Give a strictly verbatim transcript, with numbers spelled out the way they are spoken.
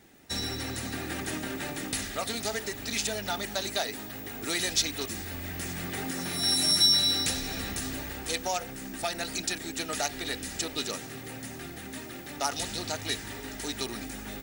প্রাথমিকভাবে তেত্রিশ জনের নামের তালিকায় রইলেন সেই তরুণ। এরপর ফাইনাল ইন্টারভিউর জন্য ডাক পেলেন চোদ্দ জন, তার মধ্যেও থাকলেন ওই তরুণী।